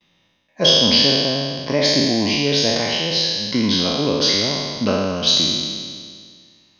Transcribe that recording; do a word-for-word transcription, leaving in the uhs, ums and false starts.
Es coneixen tres tipologies de caixes dins la col·lecció de Dynasty.